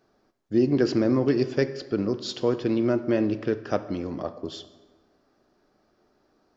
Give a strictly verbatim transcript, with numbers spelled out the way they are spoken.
Wegen des Memory-Effekts benutzt heute niemand mehr Nickel-Cadmium-Akkus.